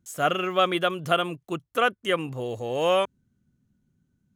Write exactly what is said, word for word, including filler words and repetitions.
सर्वमिदं धनं कुत्रत्यं भोः?